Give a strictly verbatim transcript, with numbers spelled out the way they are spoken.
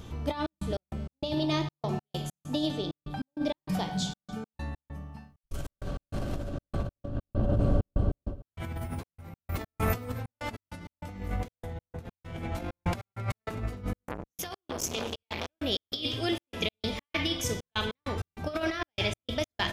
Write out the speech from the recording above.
Ground floor, Neminar Complex, D Wing, Mundra, Kutch. सौ मुस्लिम भाइयों ने ईद उल फित्र की हार्दिक शुभकामनाओं। कोरोना वायरस की बचत